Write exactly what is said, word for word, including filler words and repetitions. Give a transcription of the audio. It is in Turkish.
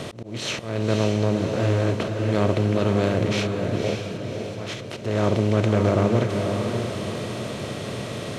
bu İsrail'den alınan e, toplum yardımları ve işte başka kitle yardımlarıyla beraber